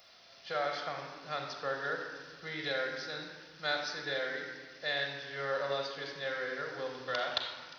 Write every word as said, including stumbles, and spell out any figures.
Josh Huntsberger, Reed Erickson, Matt Suderi, and your illustrious narrator, Will McGrath.